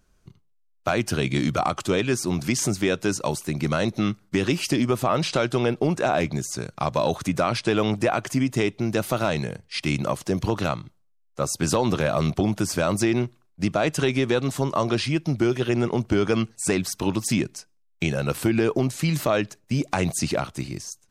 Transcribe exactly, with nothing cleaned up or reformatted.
Beiträge über Aktuelles und Wissenswertes aus den Gemeinden, Berichte über Veranstaltungen und Ereignisse, aber auch die Darstellung der Aktivitäten der Vereine stehen auf dem Programm. Das Besondere an Buntes Fernsehen: Die Beiträge werden von engagierten Bürgerinnen und Bürgern selbst produziert, in einer Fülle und Vielfalt, die einzigartig ist.